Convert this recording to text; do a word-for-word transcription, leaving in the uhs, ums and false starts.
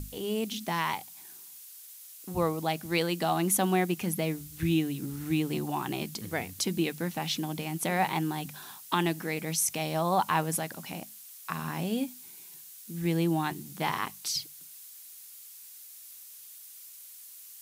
age that were like really going somewhere because they really, really wanted right. to be a professional dancer. And like on a greater scale, I was like, okay, I really want that